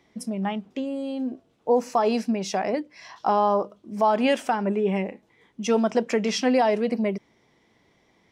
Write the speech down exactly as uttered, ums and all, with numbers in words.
इसमें नाइनटीन ओ फाइव में शायद वॉरियर फैमिली है जो मतलब ट्रेडिशनली आयुर्वेदिक मेडिसिन